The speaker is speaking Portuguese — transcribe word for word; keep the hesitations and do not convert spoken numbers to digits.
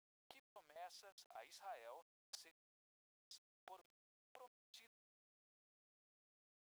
que promessas a Israel seriam por prometidas